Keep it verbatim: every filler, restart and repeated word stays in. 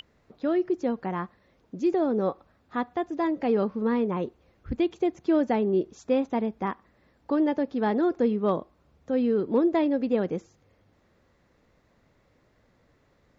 教育庁から児童の発達段階を踏まえない不適切教材に指定されたこんな時はノーと言おうという問題のビデオです。